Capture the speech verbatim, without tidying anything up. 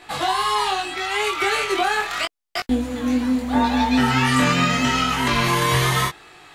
Oh, ang galing, galing, di ba?